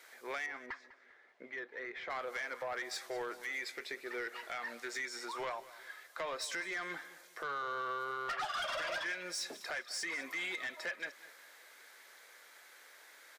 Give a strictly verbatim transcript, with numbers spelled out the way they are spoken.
lambs get a shot of antibodies for these particular um, diseases as well. Clostridium perfringens type C and D and tetanus